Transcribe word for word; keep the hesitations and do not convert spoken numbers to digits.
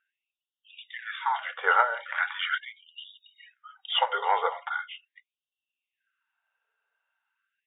Sens du terrain et l'intériorité sont de grands avantages.